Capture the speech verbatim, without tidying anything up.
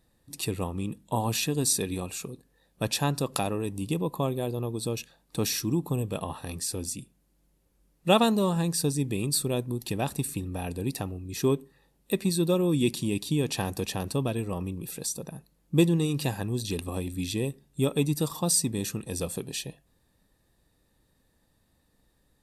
که رامین عاشق سریال شد و چند تا قرار دیگه با کارگردانا گذاشت تا شروع کنه به آهنگسازی. روند آهنگسازی به این صورت بود که وقتی فیلم برداری تموم میشد، اپیزودا رو یکی یکی یا چند تا چند تا برای رامین میفرستادن، بدون اینکه هنوز جلوه‌های ویژه یا ادیت خاصی بهشون اضافه بشه.